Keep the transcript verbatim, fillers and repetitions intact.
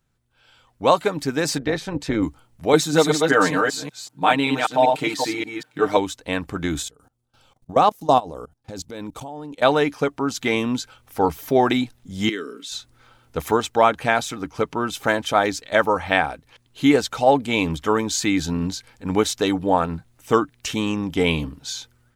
Welcome to this edition to Voices of Experience. My name is Paul Casey, your host and producer. Ralph Lawler has been calling L A Clippers games for forty years. The first broadcaster the Clippers franchise ever had. He has called games during seasons in which they won thirteen games.